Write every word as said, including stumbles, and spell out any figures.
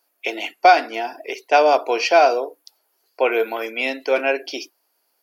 En España estaba apoyado por el movimiento anarquista.